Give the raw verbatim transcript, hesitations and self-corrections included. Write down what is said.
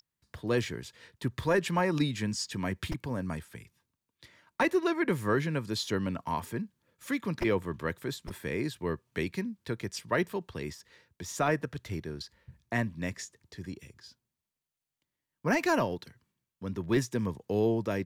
pleasures, to pledge my allegiance to my people and my faith. I delivered a version of the sermon often, frequently over breakfast buffets where bacon took its rightful place beside the potatoes and next to the eggs. When I got older, when the wisdom of old ideas